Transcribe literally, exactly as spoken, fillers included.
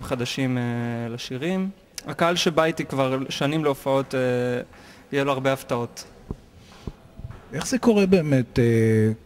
חדשים לשירים. הקהל שבא איתי כבר שנים להופעות, יהיה לו הרבה הפתעות. איך זה קורה באמת?